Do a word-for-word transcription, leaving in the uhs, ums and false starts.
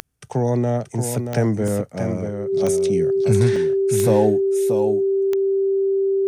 Corona in Corona September, September uh, last year. Mm-hmm. So, so